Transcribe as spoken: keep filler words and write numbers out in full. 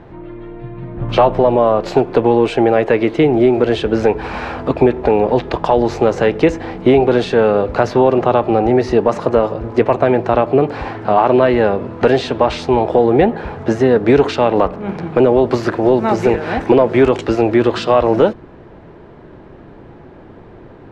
Жалпылама түсінікті болу үшін мен айта кетейін, ең бірінші біздің үкіметтің ұлттық қаулысына сәйкес, ең бірінші кәсіпорын тарапынан немесе басқа да департамент тарапынан арнайы бірінші басшысының қолымен бізде бұйрық шығарылады. Міне ол біздің, ол біздің, мынау бұйрық біздің бұйрық шығарылды.